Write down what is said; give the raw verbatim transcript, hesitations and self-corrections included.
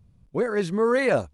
Where is Maria?